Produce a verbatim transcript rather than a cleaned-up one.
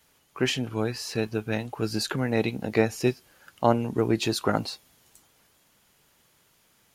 Christian Voice said the bank was discriminating against it on religious grounds.